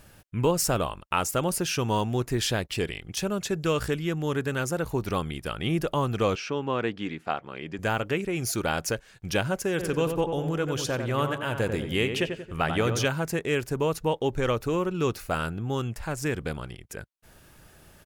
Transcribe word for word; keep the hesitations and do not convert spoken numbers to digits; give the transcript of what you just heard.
با سلام، از تماس شما متشکریم. چنانچه داخلی مورد نظر خود را می‌دانید، آن را شماره گیری فرمایید. در غیر این صورت، جهت ارتباط با امور مشتریان عدد یک و یا جهت ارتباط با اپراتور لطفاً منتظر بمانید.